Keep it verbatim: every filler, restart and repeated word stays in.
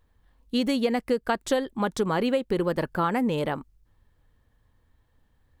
இது எனக்கு கற்றல் மற்றும் அறிவைப் பெறுவதற்கான நேரம்.